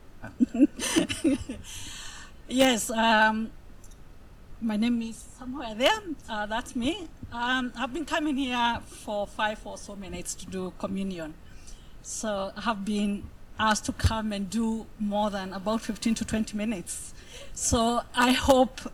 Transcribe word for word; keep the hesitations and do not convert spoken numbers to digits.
Yes, um, my name is somewhere there. Uh, that's me. Um, I've been coming here for five or so minutes to do communion. So I have been asked to come and do more than about fifteen to twenty minutes. So I hope